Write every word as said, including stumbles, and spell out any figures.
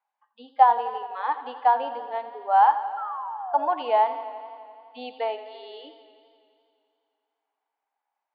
dikali lima dikali dengan dua, kemudian dibagi